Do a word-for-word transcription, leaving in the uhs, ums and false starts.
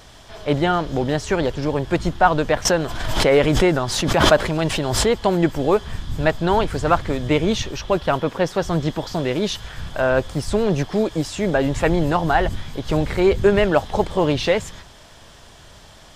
Eh bien, bon, bien sûr, il y a toujours une petite part de personnes qui a hérité d'un super patrimoine financier, tant mieux pour eux. Maintenant, il faut savoir que des riches, je crois qu'il y a à peu près soixante-dix pour cent des riches euh, qui sont du coup issus bah, d'une famille normale et qui ont créé eux-mêmes leur propre richesse.